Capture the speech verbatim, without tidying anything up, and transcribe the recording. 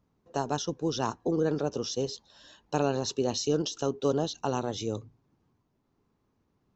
va suposar un gran retrocés per a les aspiracions teutones a la regió.